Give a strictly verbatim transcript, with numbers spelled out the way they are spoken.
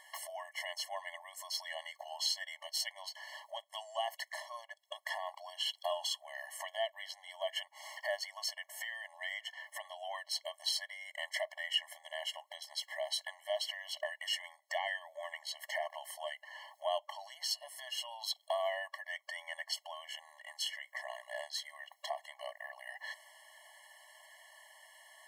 for transforming a ruthlessly unequal city, but signals what the left could accomplish elsewhere. For that reason, the election has elicited fear and rage from the lords of the city and trepidation from the national business press. Investors are issuing dire warnings of capital flight, while police officials are predicting an explosion in street crime, as you were talking about earlier.